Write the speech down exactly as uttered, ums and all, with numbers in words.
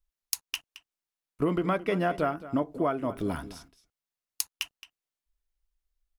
Rombe mag Kenyatta nokwal Northlands.